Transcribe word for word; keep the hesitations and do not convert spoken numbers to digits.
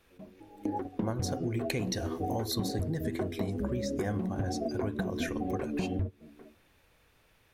Mansa Uli Keita also significantly increased the empire's agricultural production.